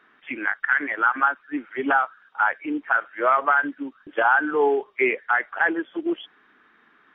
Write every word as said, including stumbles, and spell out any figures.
singakhangela ama-civil interview abantu njalo aqalisa